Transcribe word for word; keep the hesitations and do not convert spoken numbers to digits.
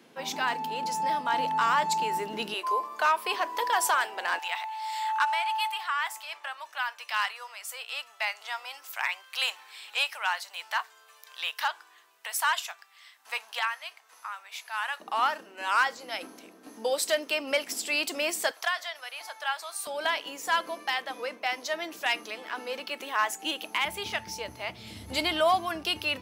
आविष्कार की जिसने हमारी आज की जिंदगी को काफी हद तक आसान बना दिया है। अमेरिकी इतिहास के प्रमुख क्रांतिकारियों में से एक बेंजामिन फ्रैंकलिन एक राजनेता, लेखक, प्रशासक, वैज्ञानिक, आविष्कारक और राजनयिक थे। बोस्टन के मिल्क स्ट्रीट में सत्रह जनवरी सत्रह सौ सोलह ईसा को पैदा हुए बेंजामिन फ्रैंकलिन अमेरिकी इतिहास की एक ऐसी शख्सियत है जिन्हें लोग उनके कीर्ति